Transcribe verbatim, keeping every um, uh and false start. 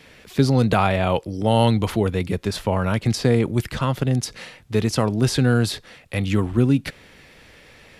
fizzle and die out long before they get this far. And I can say with confidence that it's our listeners and you're really